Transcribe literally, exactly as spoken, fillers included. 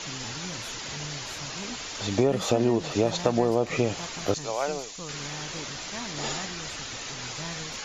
Сбер, салют, я с тобой вообще разговариваю?